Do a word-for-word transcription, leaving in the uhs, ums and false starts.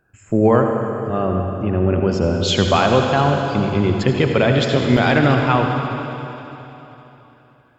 for, um, you know, when it was a survival talent and you, and you took it, but I just don't remember. I don't know how